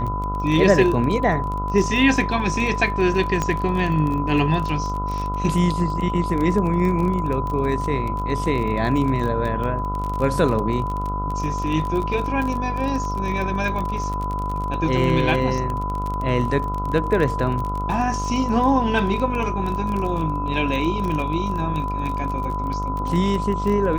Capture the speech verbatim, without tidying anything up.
Sí, era de el... comida. Sí, sí, ellos se comen, sí, exacto, es lo que se comen a los monstruos. Sí, sí, sí, se me hizo muy, muy loco ese, ese anime, la verdad. Por eso lo vi. Sí, sí, ¿tú qué otro anime ves, además de One Piece? ¿A ti te gustan largos? El doc- Doctor Stone. Ah, sí, no, un amigo me lo recomendó y me lo, me lo leí, me lo vi, no, me, me encanta Doctor Stone. Sí, sí, sí, lo vi.